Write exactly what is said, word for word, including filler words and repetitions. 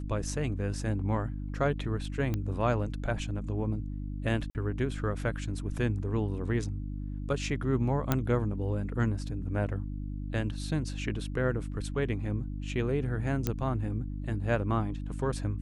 By saying this and more, tried to restrain the violent passion of the woman, and to reduce her affections within the rules of reason. But she grew more ungovernable and earnest in the matter. And since she despaired of persuading him, she laid her hands upon him, and had a mind to force him.